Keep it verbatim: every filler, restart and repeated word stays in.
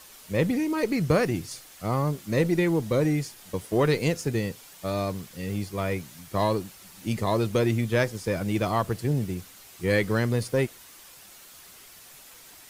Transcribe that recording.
Maybe they might be buddies. Um, maybe they were buddies before the incident. Um, and he's like, called, he called his buddy Hue Jackson, said, I need an opportunity. You're at Grambling State.